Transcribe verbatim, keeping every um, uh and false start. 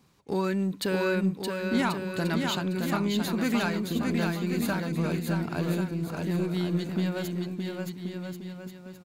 Und, äh, und äh, ja, dann habe ja, ich angefangen, ihn zu begleiten. Wie gesagt, wir alle, alle irgendwie mit mir was, mit mir was, mit mir was, mit mir was.